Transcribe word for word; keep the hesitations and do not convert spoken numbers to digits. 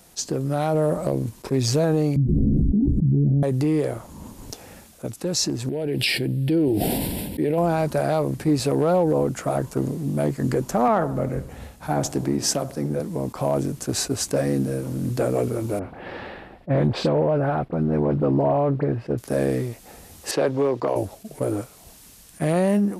It's a matter of presenting the idea that this is what it should do. You don't have to have a piece of railroad track to make a guitar, but it has to be something that will cause it to sustain and da da da da. And so what happened with the log is that they said, we'll go with it. And